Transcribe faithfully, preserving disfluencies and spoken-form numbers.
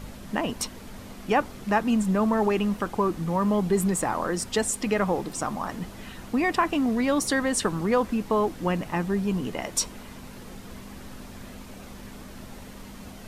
night. Yep, that means no more waiting for, quote, normal business hours just to get a hold of someone. We are talking real service from real people whenever you need it.